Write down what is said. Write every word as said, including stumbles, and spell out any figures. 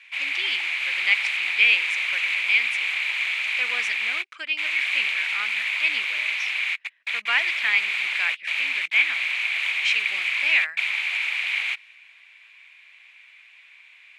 Indeed, for the next few days, according to Nancy, there wasn't no putting of your finger on her anywheres, for by the time you got your finger down, she weren't there.